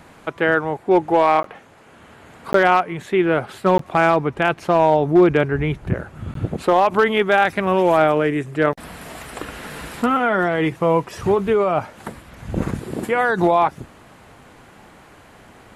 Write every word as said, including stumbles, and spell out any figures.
out there, and we'll, we'll go out, clear out. You can see the snow pile, but that's all wood underneath there. So I'll bring you back in a little while, ladies and gentlemen. Alrighty, folks, we'll do a yard walk